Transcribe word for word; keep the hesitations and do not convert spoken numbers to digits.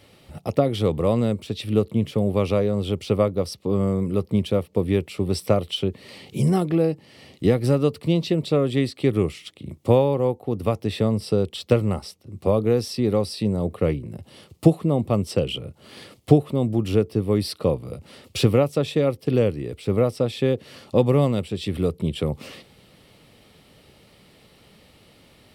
a także obronę przeciwlotniczą, uważając, że przewaga lotnicza w powietrzu wystarczy. I nagle, jak za dotknięciem czarodziejskiej różdżki, po roku dwa tysiące czternastym, po agresji Rosji na Ukrainę, puchną pancerze, puchną budżety wojskowe, przywraca się artylerię, przywraca się obronę przeciwlotniczą.